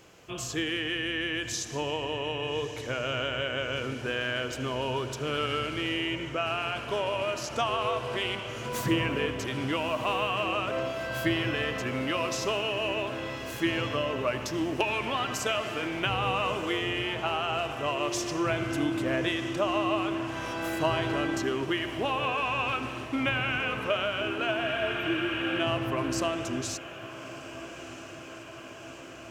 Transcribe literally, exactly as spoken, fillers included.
It's spoken, there's no turning back or stopping. Feel it in your heart, feel it in your soul. Feel the right to own oneself, and now we have the strength to get it done. Fight until we've won, never letting up from sun to sun.